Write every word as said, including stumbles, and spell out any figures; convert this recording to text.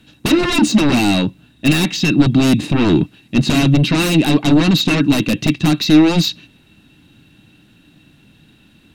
Every once in a while, an accent will bleed through. And so I've been trying, I, I want to start like a TikTok series